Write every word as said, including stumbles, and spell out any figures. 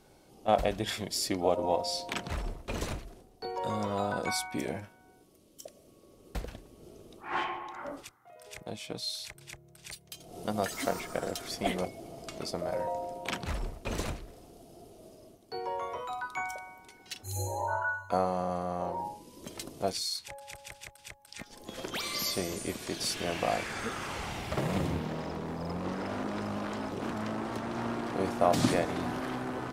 Uh, I didn't even see what it was. Uh, a spear. Let's just... I'm not trying to get everything, but it doesn't matter. Um, let's see if it's nearby. Without getting